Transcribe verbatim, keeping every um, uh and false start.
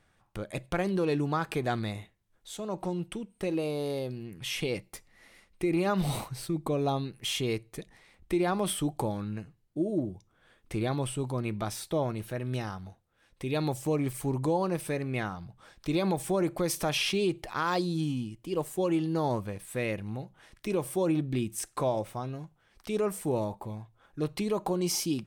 e prendo le lumache da me. Sono con tutte le shit. Tiriamo su con la shit. Tiriamo su con uh, tiriamo su con i bastoni, fermiamo. Tiriamo fuori il furgone, fermiamo. Tiriamo fuori questa shit, ai, tiro fuori il nove, fermo. Tiro fuori il blitz, cofano. Tiro il fuoco, lo tiro con i sig,